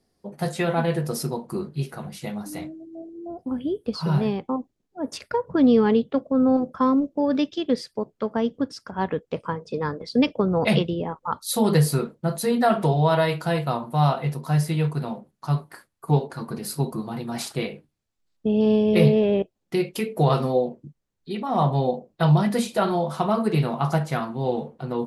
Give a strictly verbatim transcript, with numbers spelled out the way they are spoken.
立ち寄られるとすごくいいかもしれません。うん、あ、いいですはい。ね。あ、近くに割とこの観光できるスポットがいくつかあるって感じなんですね、このエえ、リアは。そうです。夏になると大洗海岸は、えっと、海水浴の観光客ですごく埋まりまして、え、えー、で、結構あの、今はもう、あ毎年あの、ハマグリの赤ちゃんを、あの、